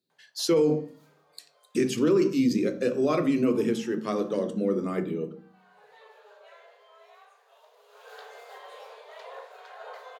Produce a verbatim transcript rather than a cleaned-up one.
So it's really easy. A lot of you know the history of pilot dogs more than I do.